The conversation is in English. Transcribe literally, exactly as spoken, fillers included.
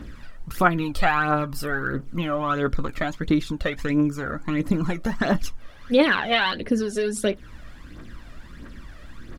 finding cabs or, you know, other public transportation type things or anything like that. Yeah, yeah, because it was, it was like